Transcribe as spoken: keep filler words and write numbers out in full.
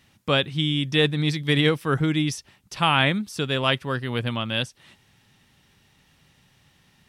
but he did the music video for Hootie's Time, so they liked working with him on this.